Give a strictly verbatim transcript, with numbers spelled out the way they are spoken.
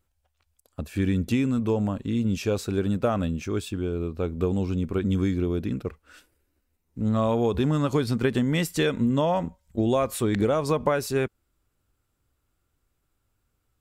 от Фиорентины дома и ничья Салернитана. Ничего себе, так давно уже не, про, не выигрывает Интер. Вот. И мы находимся на третьем месте, но у Лацио игра в запасе.